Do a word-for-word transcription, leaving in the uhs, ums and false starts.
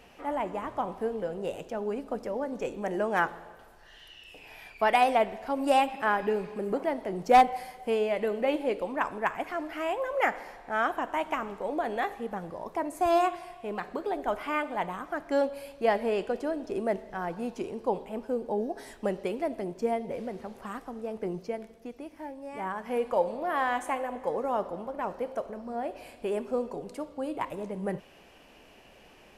Đó là giá còn thương lượng nhẹ cho quý cô chú anh chị mình luôn ạ. À. Và đây là không gian à, đường mình bước lên tầng trên, thì đường đi thì cũng rộng rãi thông thoáng lắm nè. Đó, và tay cầm của mình á, thì bằng gỗ cam xe, thì mặt bước lên cầu thang là đá hoa cương. Giờ thì cô chú anh chị mình à, di chuyển cùng em Hương Ú mình tiến lên tầng trên để mình khám phá không gian tầng trên chi tiết hơn nha. Dạ, thì cũng à, sang năm cũ rồi, cũng bắt đầu tiếp tục năm mới, thì em Hương cũng chúc quý đại gia đình mình